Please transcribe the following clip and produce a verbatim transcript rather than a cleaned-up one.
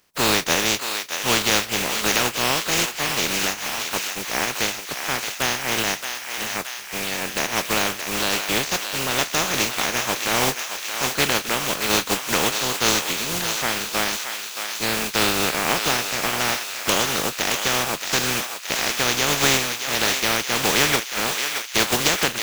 Cười tại vì hồi giờ thì mọi người đâu có cái khái niệm là họ học cả về học cấp hai, cấp ba hay là học đại học là là kiểu xách laptop hay điện thoại ra học đâu. Trong cái đợt đó mọi người cũng đổ xô từ chuyển hoàn toàn từ offline sang online, bỡ ngỡ cả cho học sinh, cả cho giáo viên hay là cho cho bộ giáo dục nữa, đều cũng giáo trình